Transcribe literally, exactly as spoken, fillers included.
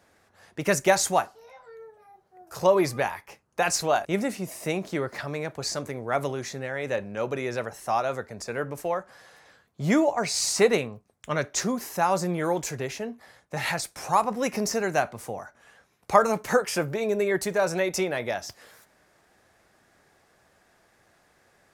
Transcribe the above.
Because guess what? Chloe's back. That's what. Even if you think you are coming up with something revolutionary that nobody has ever thought of or considered before, you are sitting on a two thousand year old tradition that has probably considered that before. Part of the perks of being in the year two thousand eighteen, I guess.